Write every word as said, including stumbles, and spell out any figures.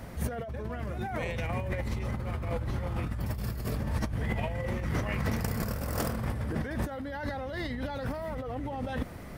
Set up perimeter. Man, all that shit blocked all the police. All this drink. The bitch told me I gotta leave. You gotta call. Look, I'm going back.